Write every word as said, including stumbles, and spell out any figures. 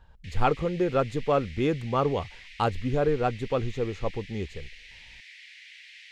ঝাড়খণ্ডের রাজ্যপাল বেদ মারওয়া আজ বিহারের রাজ্যপাল হিসেবে শপথ নিয়েছেন।